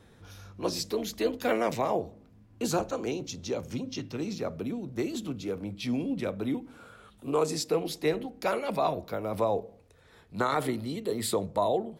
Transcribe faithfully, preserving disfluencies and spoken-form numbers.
Nós estamos tendo carnaval, exatamente, dia vinte e três de abril, desde o dia vinte e um de abril, nós estamos tendo carnaval, carnaval na Avenida, em São Paulo,